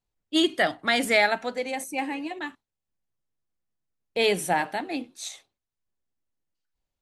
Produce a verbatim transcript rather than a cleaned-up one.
Então, mas ela poderia ser a rainha má. Exatamente.